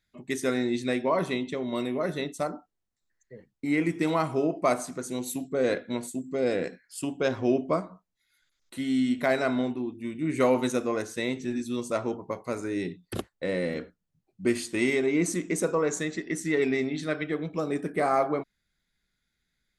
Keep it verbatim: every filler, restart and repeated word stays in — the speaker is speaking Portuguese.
porque esse alienígena é igual a gente, é humano igual a gente, sabe? Sim. E ele tem uma roupa, tipo assim, um super, uma super, super roupa que cai na mão do, de- dos jovens adolescentes, eles usam essa roupa para fazer é, besteira. E esse, esse adolescente, esse alienígena vem de algum planeta que a água é